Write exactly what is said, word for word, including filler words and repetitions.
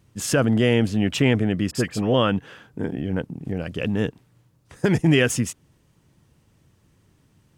seven games and you're champion to be six and one, you're not you're not getting in. I mean, the S E C